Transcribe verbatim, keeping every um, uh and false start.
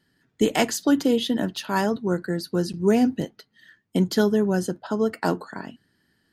The exploitation of child workers was rampant until there was a public outcry.